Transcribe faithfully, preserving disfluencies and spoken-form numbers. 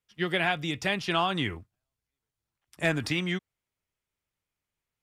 you're going to have the attention on you. And the team you